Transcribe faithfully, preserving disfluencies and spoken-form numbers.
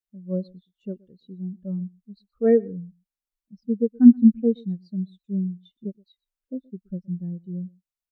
Her voice was choked as she went on, was quavering, as with the contemplation of some strange, yet closely present idea.